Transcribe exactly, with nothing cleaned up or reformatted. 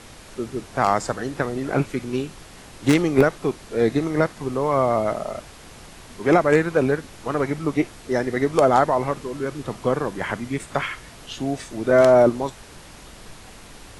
بتاع سبعين تمانين الف جنيه جيمنج لابتوب، جيمنج لابتوب اللي هو وبيلعب عليه ريد اليرت، وانا بجيب له جي يعني بجيب له العاب على الهارد، اقول له يا ابني طب جرب يا حبيبي افتح شوف، وده المصدر